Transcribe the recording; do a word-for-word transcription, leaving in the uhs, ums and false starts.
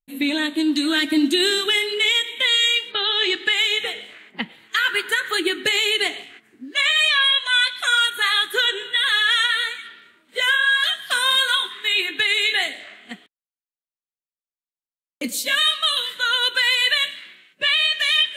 Feel I can do, I can do anything for you, baby. I'll be done for you, baby. Lay all my cards out tonight. Just call on me, baby. It's your move, though, baby. Baby,